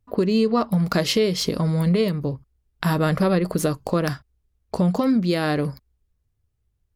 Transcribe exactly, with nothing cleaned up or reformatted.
kuriibwa omu kasheeshe omu ndembo abantu abarikuza kukora konka omu byaro